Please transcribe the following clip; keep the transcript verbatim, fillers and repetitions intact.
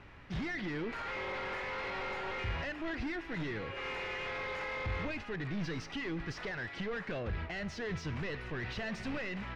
hear you, and we're here for you. Wait for the D J's cue to scan our Q R code, answer and submit for a chance to win